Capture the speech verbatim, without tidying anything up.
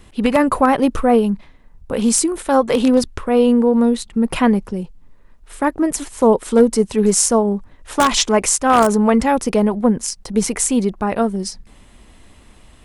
He began quietly praying, but he soon felt that he was praying almost mechanically. Fragments of thought floated through his soul, flashed like stars and went out again at once to be succeeded by others.